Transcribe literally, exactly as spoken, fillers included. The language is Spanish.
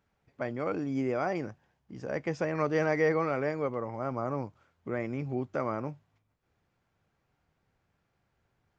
español y de vaina. Y sabes que esa vaina no tiene nada que ver con la lengua, pero joder, mano, una vaina injusta, mano.